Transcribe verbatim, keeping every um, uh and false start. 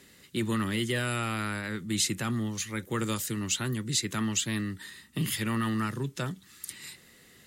Y bueno, ella visitamos, recuerdo hace unos años, visitamos en, en Gerona una ruta